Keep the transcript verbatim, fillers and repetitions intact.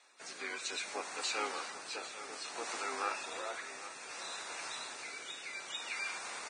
to do is just flip this over. Let's, just, let's flip it over.